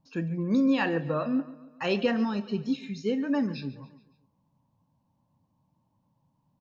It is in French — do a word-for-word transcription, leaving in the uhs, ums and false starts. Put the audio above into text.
du mini-album a également été diffusé le même jour.